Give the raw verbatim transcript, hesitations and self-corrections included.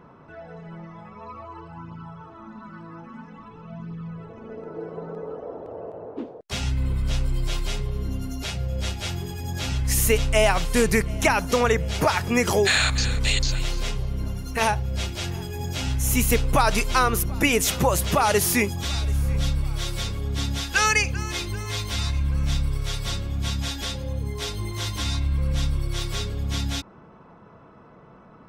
C'est R deux deux quatre dans les bacs, négro. Si c'est pas du Hams Beat, j'pose pas dessus.